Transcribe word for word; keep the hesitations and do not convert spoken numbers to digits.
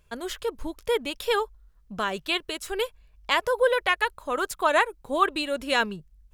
মানুষকে ভুগতে দেখেও বাইকের পেছনে এতগুলো টাকা খরচ করার ঘোর বিরোধী আমি।